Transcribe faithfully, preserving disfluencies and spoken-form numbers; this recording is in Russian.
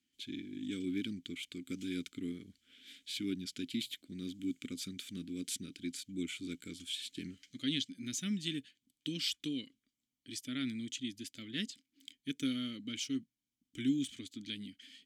Я уверен, то, что когда я открою сегодня статистику, у нас будет процентов на двадцать, на тридцать больше заказов в системе. Ну, конечно. На самом деле, то, что рестораны научились доставлять, это большой плюс просто для них.